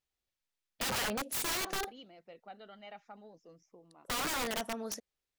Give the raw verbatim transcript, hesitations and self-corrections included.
E ho iniziato, Prime, per quando non era famoso, insomma. quando non era famoso.